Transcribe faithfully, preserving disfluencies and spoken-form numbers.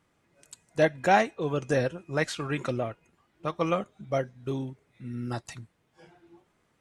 That guy over there likes to drink a lot, talk a lot, but do nothing.